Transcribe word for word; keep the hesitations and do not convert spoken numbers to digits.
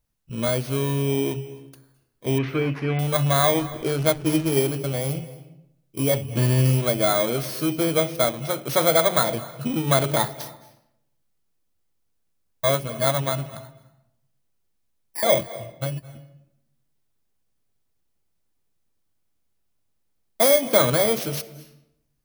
Mas o, o Switch um normal, eu já tive ele também. E é bem legal, eu super gostava. Só, eu só jogava Mario, Mario Kart. Só jogava Mario Kart. É ótimo, mas... É então, né? Isso.